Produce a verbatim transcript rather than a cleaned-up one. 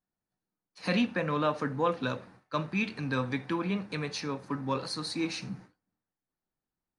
Therry Penola Football Club compete in the Victorian Amateur Football Association.